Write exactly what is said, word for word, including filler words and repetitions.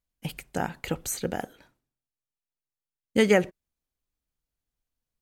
äkta kroppsrebell. Jag hjälper